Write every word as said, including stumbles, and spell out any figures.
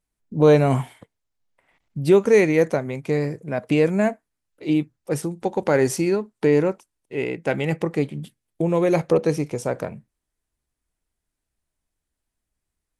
Bueno, yo creería también que la pierna, y es un poco parecido, pero eh, también es porque uno ve las prótesis que sacan.